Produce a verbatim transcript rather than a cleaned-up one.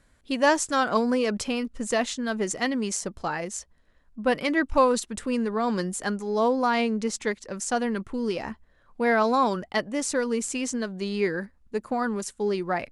He thus not only obtained possession of his enemies' supplies, but interposed between the Romans and the low-lying district of southern Apulia, where alone, at this early season of the year, the corn was fully ripe.